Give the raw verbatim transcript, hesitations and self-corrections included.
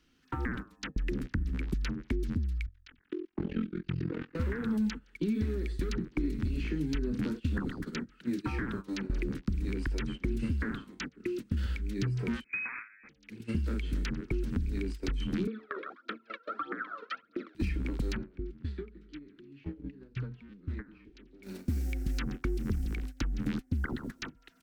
Или все-таки еще недостаточно быстро? Нет, еще пока недостаточно. Недостаточно. Недостаточно. Недостаточно. Еще пока. Все-таки еще недостаточно. Нет, еще пока.